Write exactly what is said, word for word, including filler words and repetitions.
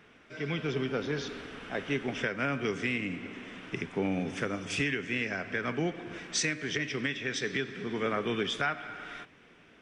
Que muitas e muitas vezes aqui com o Fernando eu vim e com o Fernando Filho eu vim a Pernambuco, sempre gentilmente recebido pelo governador do estado.